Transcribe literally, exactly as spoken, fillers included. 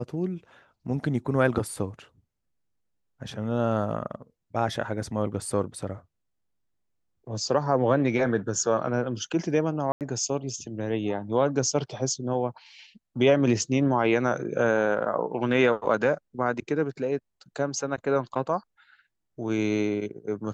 طول ممكن يكون وائل جسار، عشان انا بعشق حاجه اسمها وائل جسار بصراحه. هو الصراحة مغني جامد، بس هو أنا مشكلتي دايما مع وائل جسار الاستمرارية. يعني وائل جسار تحس إن هو بيعمل سنين معينة آه، أغنية وأداء، وبعد كده بتلاقي كام سنة كده انقطع وما